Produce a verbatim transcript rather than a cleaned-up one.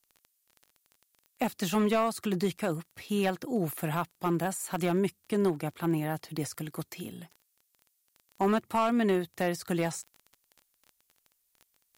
Eftersom jag skulle dyka upp helt oförhappandes hade jag mycket noga planerat hur det skulle gå till. Om ett par minuter skulle jag...